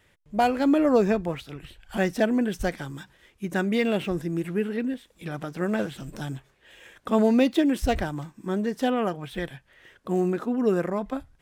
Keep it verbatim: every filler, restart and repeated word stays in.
Válgamelo los doce apóstoles, al echarme en esta cama, y también las once mil vírgenes y la patrona de Santa Ana. Como me echo en esta cama, me han de echar a la huesera. Como me cubro de ropa,